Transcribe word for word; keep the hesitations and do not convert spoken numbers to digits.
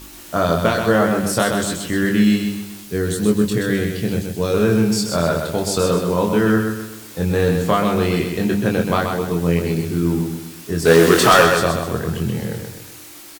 uh, background in cybersecurity. There's libertarian Kenneth Blevins, uh, Tulsa welder, and then finally independent Michael Delaney, who is a retired software engineer.